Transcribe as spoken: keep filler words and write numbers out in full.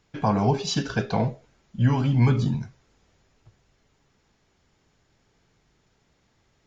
par leur officier traitant, Iouri Modine.